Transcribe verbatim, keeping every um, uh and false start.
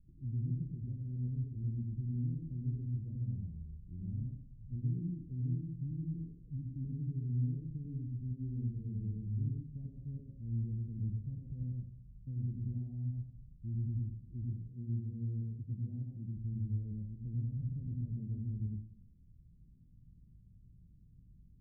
de muchas personas de los distribuidores tal vez no se trata nada, you know, and they and they see maybe the relation between the, the wood structure and the, and the copper and the glass, which is is is uh, is a glass which is uh, what I call it.